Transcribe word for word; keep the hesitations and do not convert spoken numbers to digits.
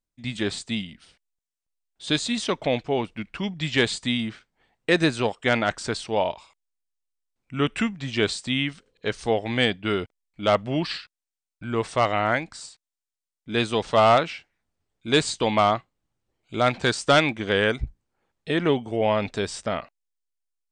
digestive. Ceci se compose du tube digestif et des organes accessoires. Le tube digestif est formé de la bouche, le pharynx, l'ésophage, l'estomac, l'intestin grêle et le gros intestin.